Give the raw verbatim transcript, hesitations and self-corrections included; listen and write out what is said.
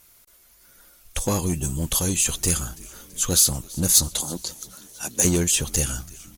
trois rue de Montreuil sur Thérain, soixante, neuf cent trente à Bailleul-sur-Thérain